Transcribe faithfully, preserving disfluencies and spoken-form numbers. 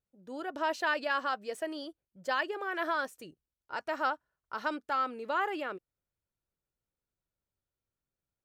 दूरभाषायाः व्यसनी जायमानः अस्ति, अतः अहं तां निवारयामि।